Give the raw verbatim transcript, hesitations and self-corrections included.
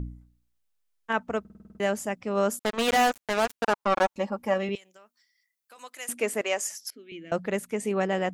Ah, propia, o sea, que vos te miras, te vas, pero por reflejo queda viviendo. ¿Cómo crees que sería su vida? ¿O crees que es igual a la